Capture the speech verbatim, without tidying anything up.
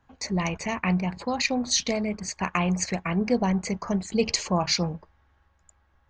Projektleiter an der Forschungsstelle des Vereins für angewandte Konfliktforschung.